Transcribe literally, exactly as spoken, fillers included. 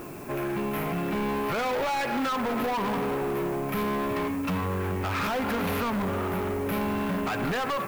Felt like number one, a height of summer I'd never